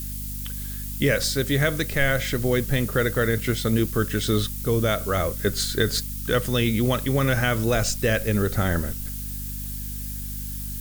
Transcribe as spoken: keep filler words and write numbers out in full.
Yes, if you have the cash, avoid paying credit card interest on new purchases. Go that route. It's it's definitely you want you want to have less debt in retirement.